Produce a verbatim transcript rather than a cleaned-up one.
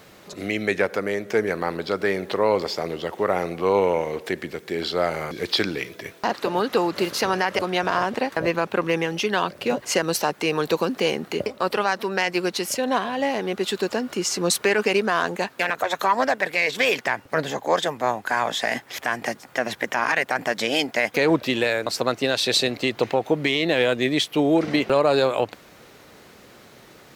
Immediatamente mia mamma è già dentro, la stanno già curando, tempi d'attesa eccellenti. Certo, molto utili. Ci siamo andati con mia madre, aveva problemi a un ginocchio, siamo stati molto contenti. Ho trovato un medico eccezionale, mi è piaciuto tantissimo, spero che rimanga. È una cosa comoda perché è svelta. Pronto soccorso è un po' un caos, eh. Tanta da aspettare, tanta gente. Che è utile, stamattina si è sentito poco bene, aveva dei disturbi, allora ho